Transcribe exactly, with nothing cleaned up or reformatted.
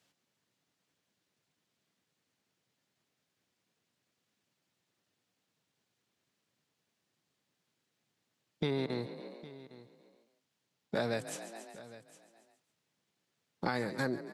Hmm, evet. Aynen. Hem